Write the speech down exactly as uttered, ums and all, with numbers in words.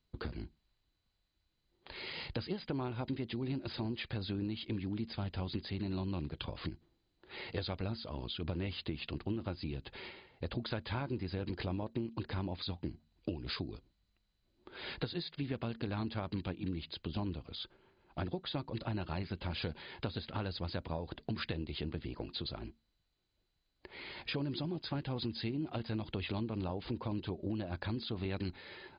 können. Das erste Mal haben wir Julian Assange persönlich im Juli zweitausendzehn in London getroffen. Er sah blass aus, übernächtigt und unrasiert. Er trug seit Tagen dieselben Klamotten und kam auf Socken, ohne Schuhe. Das ist, wie wir bald gelernt haben, bei ihm nichts Besonderes. Ein Rucksack und eine Reisetasche, das ist alles, was er braucht, um ständig in Bewegung zu sein. Schon im Sommer zweitausendzehn, als er noch durch London laufen konnte, ohne erkannt zu werden,